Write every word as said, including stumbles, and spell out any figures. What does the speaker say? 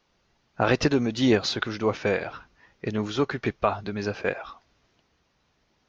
Arrêtez de me dire ce que je dois faire, et ne vous occupez pas de mes affaires.